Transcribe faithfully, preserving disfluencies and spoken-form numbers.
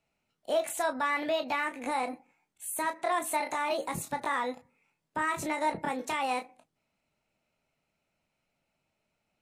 एक सौ बानवे डाकघर, सत्रह सरकारी अस्पताल, पांच नगर पंचायत,